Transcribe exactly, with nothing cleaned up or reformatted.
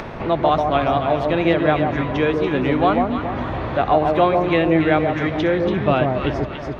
not Barcelona, I was going to get a Real Madrid jersey, the new one. That I was going to get a new Real Madrid jersey, but it's, it's